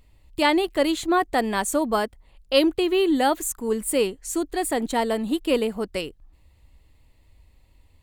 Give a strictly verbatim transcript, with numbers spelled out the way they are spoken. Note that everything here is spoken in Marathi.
त्याने करिश्मा तन्नासोबत एमटीव्ही लव्ह स्कूलचे सूत्रसंचालनही केले होते.